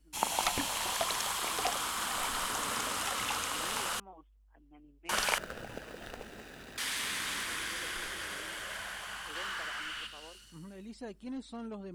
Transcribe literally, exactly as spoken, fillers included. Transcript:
Elisa, ¿quiénes son los demás?